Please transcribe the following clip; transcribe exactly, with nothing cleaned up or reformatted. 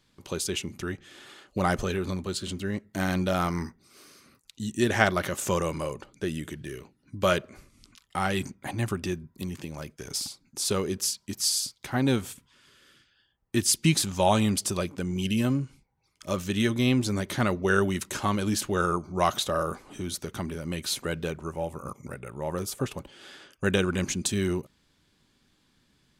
PlayStation three. When I played it, it was on the PlayStation three, and um, it had like a photo mode that you could do, but I I never did anything like this. So it's it's kind of it speaks volumes to like the medium of video games and like kind of where we've come, at least where Rockstar, who's the company that makes Red Dead Revolver, or Red Dead Revolver, that's the first one, Red Dead Redemption two,